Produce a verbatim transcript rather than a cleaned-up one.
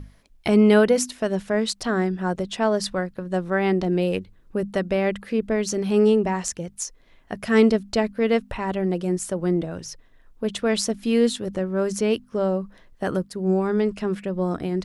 and noticed for the first time how the trellis work of the veranda made, with the bared creepers and hanging baskets, a kind of decorative pattern against the windows, which were suffused with a roseate glow that looked warm and comfortable and